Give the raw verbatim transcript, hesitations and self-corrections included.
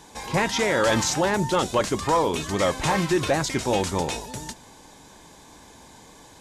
Catch air and slam dunk like the pros with our patented basketball goal.